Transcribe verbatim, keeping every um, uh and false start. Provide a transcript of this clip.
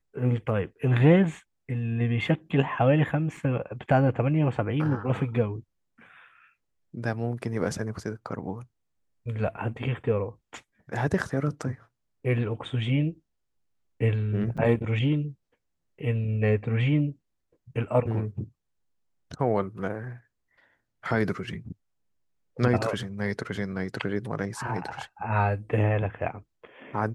طيب الغاز اللي بيشكل حوالي خمسة بتاع ده تمانية وسبعين من الغلاف آه. الجوي. ده ممكن يبقى ثاني أكسيد الكربون. لا هديك اختيارات. هات اختيارات طيب. الأكسجين، مم. الهيدروجين، النيتروجين، الأرجون. مم. هو الهيدروجين. لا، نيتروجين نيتروجين نيتروجين وليس ه- هيدروجين. هعديها لك يا عم.